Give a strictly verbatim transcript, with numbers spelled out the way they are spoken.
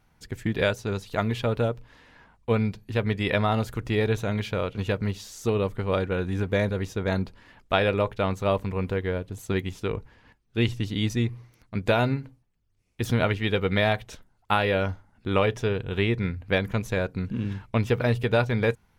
Das gefühlt erste, was ich angeschaut habe. Und ich habe mir die Hermanos Gutierrez angeschaut und ich habe mich so drauf gefreut, weil diese Band habe ich so während beider Lockdowns rauf und runter gehört. Das ist wirklich so richtig easy. Und dann ist mir, habe ich wieder bemerkt, ah ja, Leute reden während Konzerten. Mhm. Und ich habe eigentlich gedacht, in den letzten